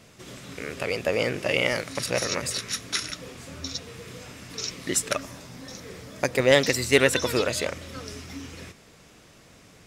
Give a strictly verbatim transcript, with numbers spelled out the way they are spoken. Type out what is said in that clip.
Está bien, está bien, está bien. Vamos a agarrar nuestro. Listo. Para que vean que sí sirve esta configuración.